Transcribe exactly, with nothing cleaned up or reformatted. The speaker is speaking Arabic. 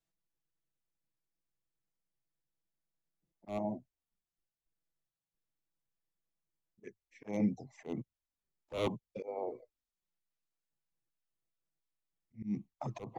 اه، فهمت فهمت. طب. م- طب